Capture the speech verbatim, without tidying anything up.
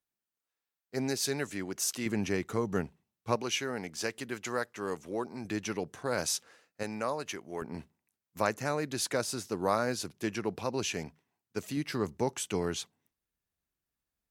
In this interview with Stephen J. Coburn, publisher and executive director of Wharton Digital Press and Knowledge at Wharton, Vitale discusses the rise of digital publishing, the future of bookstores,